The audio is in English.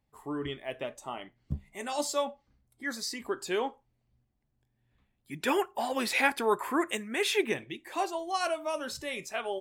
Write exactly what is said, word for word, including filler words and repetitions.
recruiting at that time. And also, here's a secret too. You don't always have to recruit in Michigan because a lot of other states have a